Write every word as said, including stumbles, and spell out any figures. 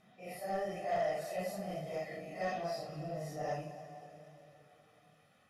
está dedicada expresamente a criticar las opiniones de David.